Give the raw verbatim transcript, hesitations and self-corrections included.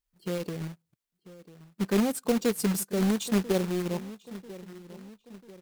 Наконец кончился бесконечный первый урок.